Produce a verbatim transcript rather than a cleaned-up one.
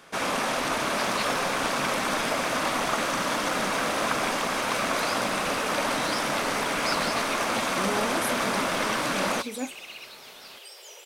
Nossa, que